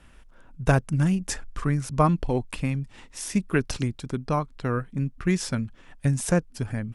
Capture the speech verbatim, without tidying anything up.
That night, Prince Bumpo came secretly to the doctor in prison and said to him,